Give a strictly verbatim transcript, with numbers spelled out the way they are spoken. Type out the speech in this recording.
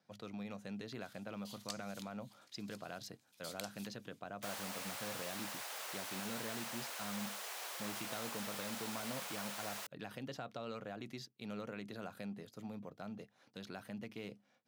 todos muy inocentes y la gente a lo mejor fue a Gran Hermano sin prepararse, pero ahora la gente se prepara para ser un personaje de reality y al final los realities han modificado el comportamiento humano y han, a la, la gente se ha adaptado a los realities y no los realities a la gente. Esto es muy importante. Entonces la gente que,